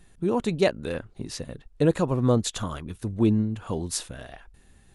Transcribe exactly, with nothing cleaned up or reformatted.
"We ought to get there," he said, "in a couple of months' time if the wind holds fair."